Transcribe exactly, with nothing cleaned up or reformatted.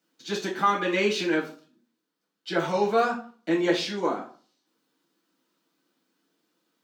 It's just a combination of Jehovah and Yeshua.